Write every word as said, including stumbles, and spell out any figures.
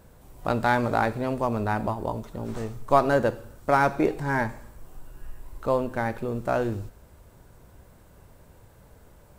bàn tay mà đại nhóm qua bàn tay bỏ bóng nhóm thêm còn nơi tập pra biết tha con cài luôn tư